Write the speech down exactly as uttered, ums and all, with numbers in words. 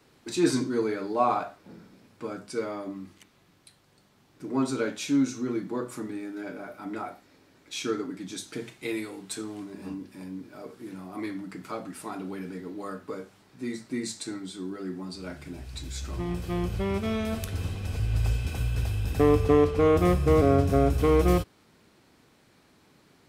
which isn't really a lot, but um, the ones that I choose really work for me, and that I, I'm not sure that we could just pick any old tune and, and uh, you know, I mean, we could probably find a way to make it work, but these, these tunes are really ones that I connect to strongly.